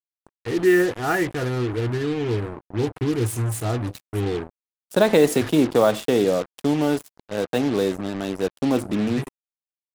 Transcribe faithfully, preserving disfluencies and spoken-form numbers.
Ele é. Ai, caramba, é meio loucura, assim, sabe? Tipo. Será que é esse aqui que eu achei, ó? Tumors, é, tá em inglês, né? Mas é Tumors Beneath